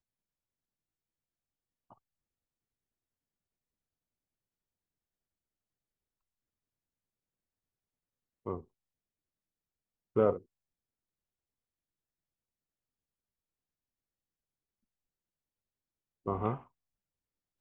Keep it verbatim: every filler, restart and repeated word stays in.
Ah, claro. Ajá.